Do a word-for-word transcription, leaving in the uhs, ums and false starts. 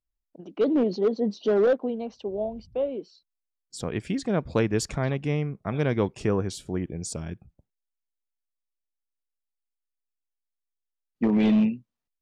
And the good news is it's directly next to Wong's base. So if he's going to play this kind of game, I'm going to go kill his fleet inside. You mean